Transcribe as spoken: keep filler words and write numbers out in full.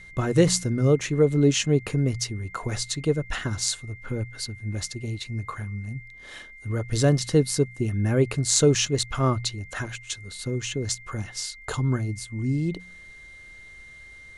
By this, the Military Revolutionary Committee requests to give a pass for the purpose of investigating the Kremlin. The representatives of the American Socialist Party attached to the socialist press, comrades Reed